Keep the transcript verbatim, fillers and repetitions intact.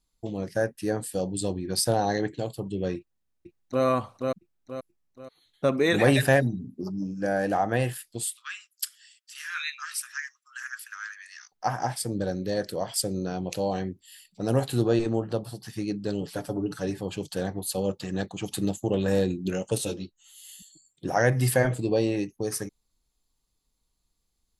هما تلات أيام في أبو ظبي، بس أنا عجبتني أكتر دبي. اه. طب ايه دبي الحاجات؟ فاهم، ال- العماير في بص دبي فيها أحسن حاجة من كل حاجة في العالم يعني، أح- أحسن براندات وأحسن مطاعم. فأنا رحت دبي مول ده اتبسطت فيه جدا، وطلعت أبو برج خليفة وشفت هناك وتصورت هناك وشفت النافورة اللي هي الراقصة دي. الحاجات دي فاهم في دبي كويسة